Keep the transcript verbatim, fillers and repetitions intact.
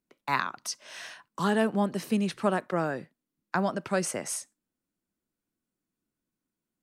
out. I don't want the finished product, bro. I want the process.